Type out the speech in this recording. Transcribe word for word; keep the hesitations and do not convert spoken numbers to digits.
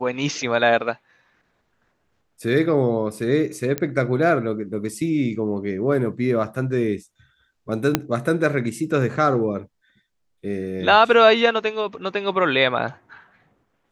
buenísima, la verdad. Se ve como, se ve, se ve espectacular, lo que, lo que sí, como que, bueno, pide bastantes, bastan- bastantes requisitos de hardware. Eh, No, pero ahí ya no tengo, no tengo problema.